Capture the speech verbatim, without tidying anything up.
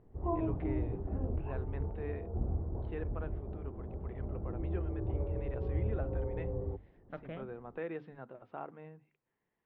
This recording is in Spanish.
en lo que realmente quieren para el futuro, porque por ejemplo para mí yo me metí en ingeniería civil y la terminé, sin Okay. perder materias, sin atrasarme,